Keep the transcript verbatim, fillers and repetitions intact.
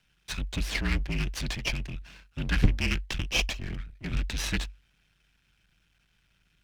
had to throw bullets at each other, and if a bullet touched you, you had to sit